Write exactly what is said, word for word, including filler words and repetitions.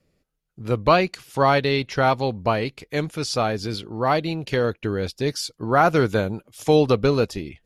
The Bike Friday travel bike emphasizes riding characteristics rather than foldability.